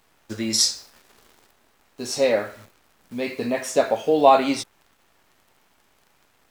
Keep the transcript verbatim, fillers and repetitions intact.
these, this hair, make the next step a whole lot easier.